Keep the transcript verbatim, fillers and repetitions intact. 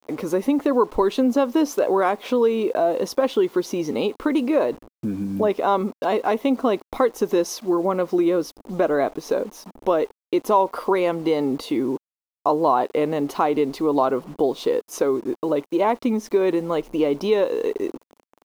because I think there were portions of this that were actually, uh, especially for season eight, pretty good. Mm-hmm. Like, um, I, I think, like, parts of this were one of Leo's better episodes, but it's all crammed into a lot and then tied into a lot of bullshit. So, like, the acting's good and, like, the idea,